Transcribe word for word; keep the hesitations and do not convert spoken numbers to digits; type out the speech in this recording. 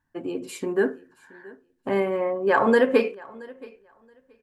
diye düşündüm. Ee, ya onları pek